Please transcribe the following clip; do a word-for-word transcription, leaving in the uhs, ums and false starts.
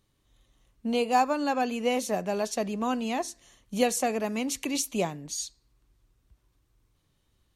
Negaven la validesa de les cerimònies i els sagraments cristians.